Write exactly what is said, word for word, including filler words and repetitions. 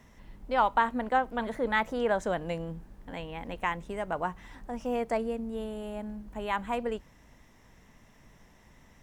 เดี๋ยวปะมันก็มันก็คือหน้าที่เราส่วนหนึ่งอะไรเงี้ยในการที่จะแบบว่าโอเคใจเย็นๆพยายามให้บริ